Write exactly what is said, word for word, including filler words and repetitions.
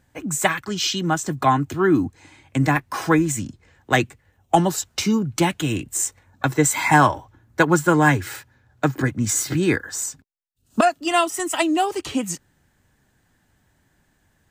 exactly she must have gone through in that crazy, like, almost two decades of this hell that was the life of Britney Spears. But, you know, since I know the kids